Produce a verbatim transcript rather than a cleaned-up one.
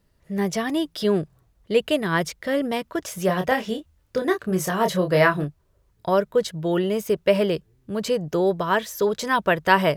न जाने क्यों, लेकिन आजकल मैं कुछ ज़्यादा ही तुनकमिज़ाज हो गया हूँ और कुछ बोलने से पहले मुझे दो बार सोचना पड़ता है।